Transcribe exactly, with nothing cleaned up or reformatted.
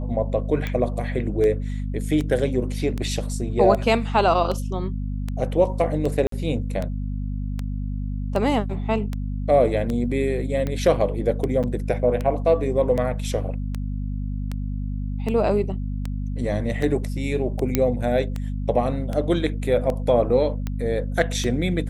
لخبطة، كل حلقة حلوة، في تغير كثير هو بالشخصيات. كام حلقة أصلا؟ أتوقع إنه ثلاثين كان. تمام، حلو. آه يعني ب... يعني شهر، إذا كل يوم بدك تحضري حلقة بيضلوا معك شهر. حلو قوي ده. يعني حلو كثير، وكل يوم هاي. طبعا أقول لك أبطاله آه، أكشن. مين